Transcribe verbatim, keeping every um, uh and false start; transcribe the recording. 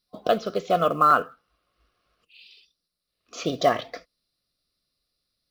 Penso che sia normale. Sì, certo.